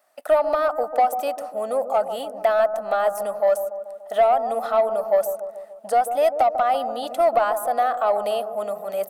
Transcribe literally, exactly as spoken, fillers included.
कार्यक्रममा उपस्थित हुनुअघि दाँत माझ्नुहोस् र नुहाउनुहोस्, जसले तपाईँ मिठो वासना आउने हुनुहुनेछ।